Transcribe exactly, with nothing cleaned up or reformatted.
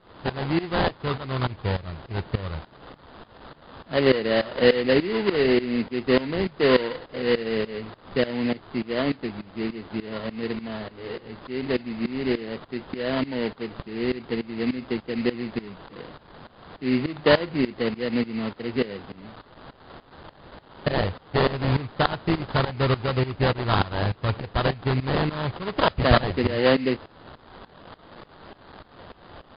Per le Juve cosa non ancora, direttore? Allora, eh, la Juve in questo momento eh, c'è un'esigenza che credo sia normale, è quella di dire aspettiamo perché praticamente è cambiato tutto. I risultati parliamo di un'altra cosa. Eh, che i risultati sarebbero già dovuti arrivare, eh? Qualche pareggio in meno, sono troppi pareggi.